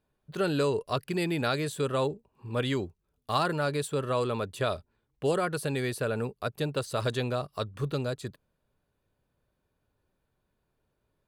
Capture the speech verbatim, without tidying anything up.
చిత్రంలో అక్కినేని నాగేశ్వరరావు మరియు ఆర్. నాగేశ్వరరావుల మధ్య పోరాట సన్నివేశాలను అత్యంత సహజంగా, అద్భుతంగా చిత్రీకరించారు.